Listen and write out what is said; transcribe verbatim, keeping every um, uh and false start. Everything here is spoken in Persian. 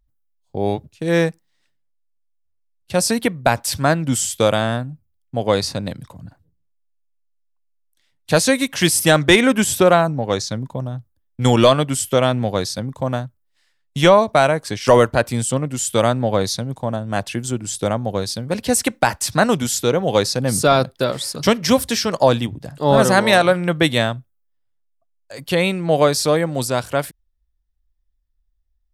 خب که کسایی که بتمن دوست دارن مقایسه نمیکنن، کسایی که کریستیان بیل رو دوست دارن مقایسه میکنن، نولان رو دوست دارن مقایسه میکنن، یا برعکسش رابرت پاتینسون رو دوست دارن مقایسه میکنن، مت ریوز رو دوست دارن مقایسه میکنن، ولی کسی که بتمن رو دوست داره مقایسه نمیکنه. صد درصد. چون جفتشون عالی بودن. آره از همین الان اینو بگم که این مقایسه های مزخرف